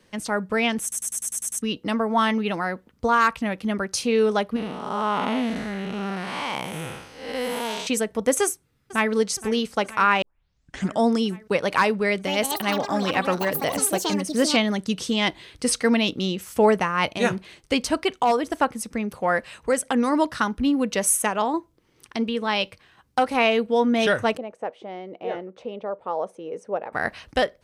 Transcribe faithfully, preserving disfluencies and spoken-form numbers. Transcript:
against our brand. We number one, we don't wear black. Number two, like we. She's like, well, this is my religious belief. Like I can only wear, like I wear this, and I will only ever wear this, like in this position, and like you can't discriminate me for that. And yeah. they took it all the way to the fucking Supreme Court, whereas a normal company would just settle and be like, okay, we'll make sure. like an exception and yeah. change our policies, whatever. But